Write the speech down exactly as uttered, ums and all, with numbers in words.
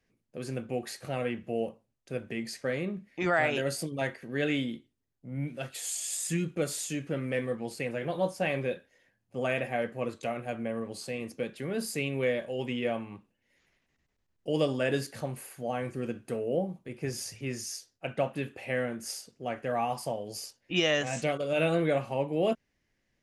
that was in the books kind of be brought to the big screen. Like there Right. were some like really m- like super super memorable scenes. Like not not saying that the later Harry Potters don't have memorable scenes, but do you remember the scene where all the um all the letters come flying through the door because his adoptive parents like they're assholes and I Yes. don't they don't let him go to Hogwarts.